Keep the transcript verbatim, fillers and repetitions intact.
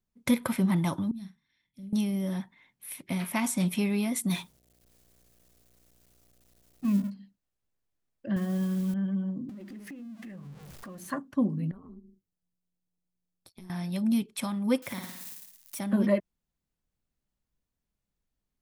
Thích coi phim hành động đúng nha. Giống như ờ, F- ờ, Fast and Furious này. Ừ. Ờ, mấy cái phim kiểu có sát thủ gì đó. Ờ, giống như John Wick à. John Ở Wick. đây